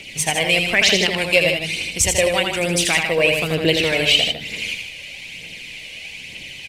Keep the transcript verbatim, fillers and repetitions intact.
And the impression that we're given is that they're one drone strike away from obliteration.